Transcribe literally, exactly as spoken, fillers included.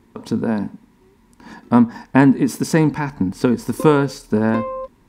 up to there. Um, and it's the same pattern. So it's the first there,